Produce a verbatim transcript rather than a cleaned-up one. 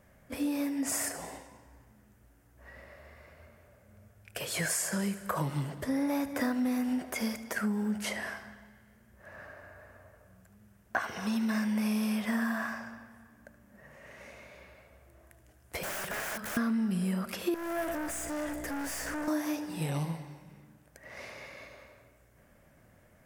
Pienso que yo soy completamente tuya, a mi manera, pero a cambio quiero ser tu sueño.